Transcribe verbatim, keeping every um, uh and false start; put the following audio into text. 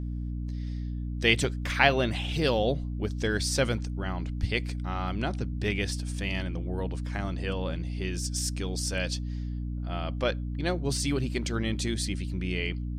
They took Kylan Hill with their seventh round pick. I'm not the biggest fan in the world of Kylan Hill and his skill set, uh, but, you know, we'll see what he can turn into, see if he can be a